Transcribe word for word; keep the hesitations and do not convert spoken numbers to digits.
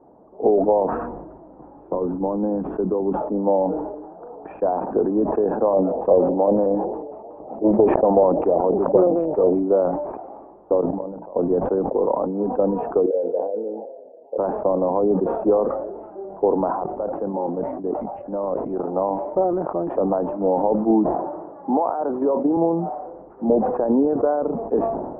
اوقاف سازمان صدا و سیما شهرداری تهران، سازمان خوب شما جهاد دانشگاهی و سازمان فعالیت‌های قرآنی دانشگاهی و همین رسانه‌های بسیار پرمحبت ما مثل ایکنا، ایرنا و مجموعه ها بود. ما ارزیابیمون مبتنی بر